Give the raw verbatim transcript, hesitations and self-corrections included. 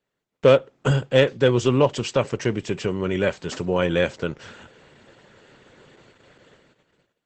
But uh, there was a lot of stuff attributed to him when he left as to why he left, and